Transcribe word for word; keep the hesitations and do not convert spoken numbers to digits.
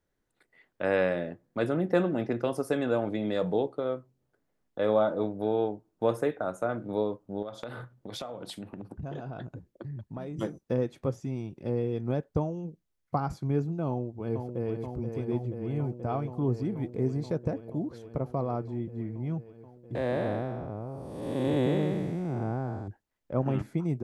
É, mas eu não entendo muito, então se você me der um vinho meia boca, eu, eu vou, vou aceitar, sabe? Vou, vou achar, vou achar ótimo. Mas, Mas, é, tipo assim, é, não é tão fácil mesmo, não. É, é, tipo, entender de vinho e tal. Inclusive, existe até curso para falar de, de vinho. É, é uma hum. infinidade.